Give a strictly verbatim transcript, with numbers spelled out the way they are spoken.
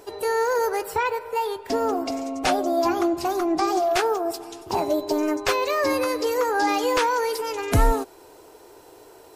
do, but try to play it cool. Baby, I ain't playing by your rules. Everything look better with a view. Why you always in the mood?